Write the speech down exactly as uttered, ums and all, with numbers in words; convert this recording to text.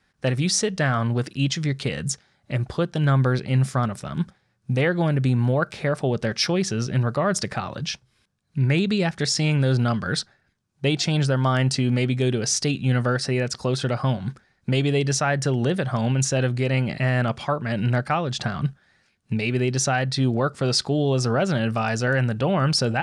that if you sit down with each of your kids and put the numbers in front of them, they're going to be more careful with their choices in regards to college. Maybe after seeing those numbers, they change their mind to maybe go to a state university that's closer to home. Maybe they decide to live at home instead of getting an apartment in their college town. Maybe they decide to work for the school as a resident advisor in the dorm, so that